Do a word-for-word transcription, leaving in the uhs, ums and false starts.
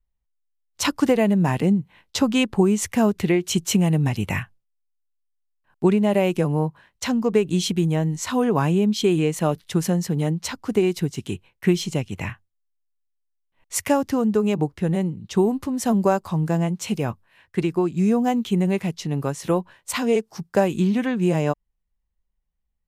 차쿠데라는 말은 초기 보이스카우트를 지칭하는 말이다. 우리나라의 경우 천구백이십이 년 서울 와이엠씨에이에서 조선소년 차쿠대의 조직이 그 시작이다. 스카우트 운동의 목표는 좋은 품성과 건강한 체력, 그리고 유용한 기능을 갖추는 것으로 사회, 국가, 인류를 위하여